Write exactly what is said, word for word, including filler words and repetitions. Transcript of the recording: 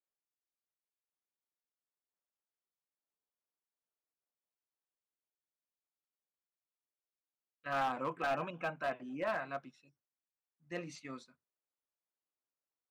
Claro, claro, me encantaría. La pizza es deliciosa.